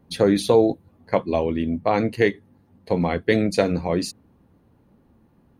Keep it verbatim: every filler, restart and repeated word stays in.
脆酥及榴槤班戟同埋冰鎮海鮮